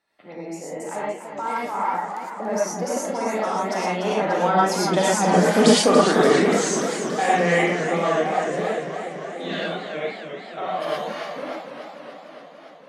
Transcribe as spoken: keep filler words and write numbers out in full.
Produces, I, by far, the most disappointed object I need are the ones who just have the first stories. And they are like, yeah, uh-oh.